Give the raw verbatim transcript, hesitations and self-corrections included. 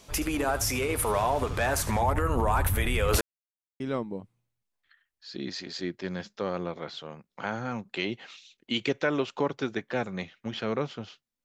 T V dot C A for all the best modern rock videos. Quilombo. Sí, sí, sí, tienes toda la razón. Ah, ok. ¿Y qué tal los cortes de carne? Muy sabrosos.